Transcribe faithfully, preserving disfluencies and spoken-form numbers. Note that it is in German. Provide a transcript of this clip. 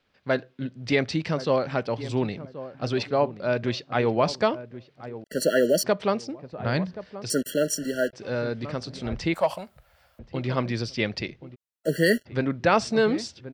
Weil D M T kannst du halt auch so nehmen. Also ich glaube, äh, durch Ayahuasca. Kannst du Ayahuasca pflanzen? Nein. Das sind Pflanzen, die halt, äh, die kannst du zu einem Tee kochen und die haben dieses D M T. Okay. Wenn du das nimmst